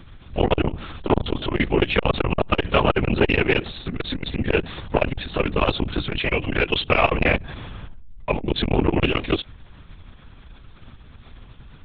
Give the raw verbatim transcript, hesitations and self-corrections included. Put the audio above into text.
pohledu toho, co, co voliči, ale zrovna tady tahle dimenze je věc, kde si myslím, že vládní představitelé jsou přesvědčeni o tom, že je to správně a pokud si mohou dovolit nějakého